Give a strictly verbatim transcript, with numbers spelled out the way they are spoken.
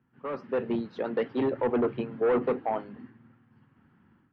Cross the ridge on the hill overlooking Walker Pond.